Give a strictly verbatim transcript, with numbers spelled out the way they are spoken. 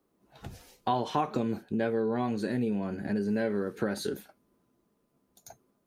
Al-Hakam never wrongs anyone and is never oppressive.